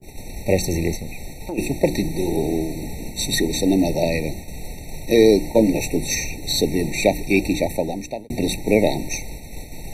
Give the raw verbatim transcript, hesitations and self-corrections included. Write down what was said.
para estas eleições? O Partido Socialista na Madeira, como nós todos sabemos, já, e aqui já falámos, estava para superarmos.